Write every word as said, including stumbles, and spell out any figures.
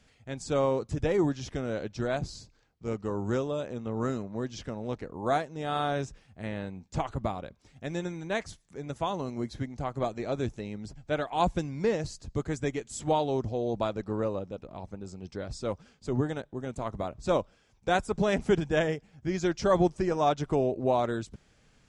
And so today we're just going to address the gorilla in the room. We're just going to look it right in the eyes and talk about it. And then in the next, in the following weeks, we can talk about the other themes that are often missed because they get swallowed whole by the gorilla that often isn't addressed. So, so we're gonna we're gonna talk about it. So that's the plan for today. These are troubled theological waters.